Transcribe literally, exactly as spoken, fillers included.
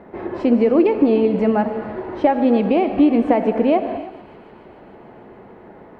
Шиндеру ятне Ильдимар. Шавгенебе пирин садикре